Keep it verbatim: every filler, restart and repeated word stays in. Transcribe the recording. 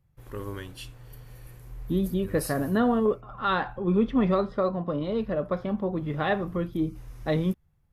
provavelmente. Que dica, cara. Não, eu, ah, os últimos jogos que eu acompanhei, cara, eu passei um pouco de raiva porque a gente